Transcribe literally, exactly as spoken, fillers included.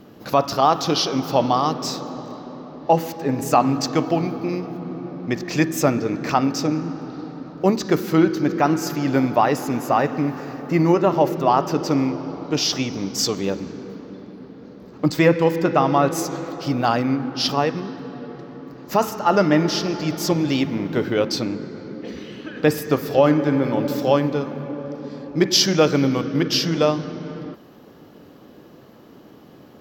Quadratisch im Format, oft in Samt gebunden, mit glitzernden Kanten und gefüllt mit ganz vielen weißen Seiten, die nur darauf warteten, beschrieben zu werden. Und wer durfte damals hineinschreiben? Fast alle Menschen, die zum Leben gehörten. Beste Freundinnen und Freunde, Mitschülerinnen und Mitschüler,